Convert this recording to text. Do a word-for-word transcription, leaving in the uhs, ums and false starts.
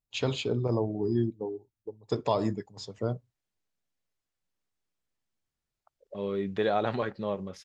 تشالش الا لو ايه، لو لما تقطع ايدك مثلا، فاهم؟ او يدري على ميه نار مثلا.